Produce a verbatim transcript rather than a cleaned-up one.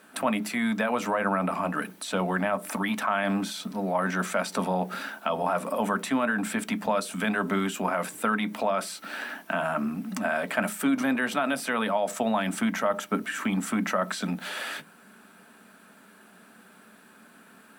twenty-two, that was right around one hundred. So we're now three times the larger festival. Uh, we'll have over two hundred fifty plus vendor booths. We'll have thirty plus um, uh, kind of food vendors, not necessarily all full-line food trucks, but between food trucks and